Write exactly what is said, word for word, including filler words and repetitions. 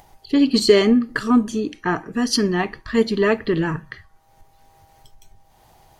Fredriksen grandit à Wassenach près du lac de Laak.